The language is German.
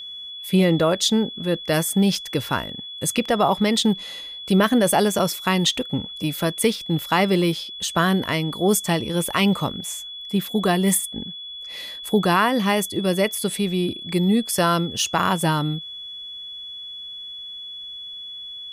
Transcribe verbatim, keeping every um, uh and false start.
Vielen Deutschen wird das nicht gefallen. Es gibt aber auch Menschen, die machen das alles aus freien Stücken. Die verzichten freiwillig, sparen einen Großteil ihres Einkommens. Die Frugalisten. Frugal heißt übersetzt so viel wie genügsam, sparsam.